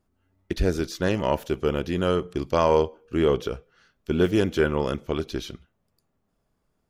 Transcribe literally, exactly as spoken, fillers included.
It has its name after Bernardino Bilbao Rioja, Bolivian general and politician.